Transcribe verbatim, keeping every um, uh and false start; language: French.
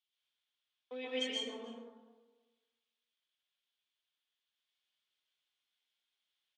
Oui, oui, c'est normal.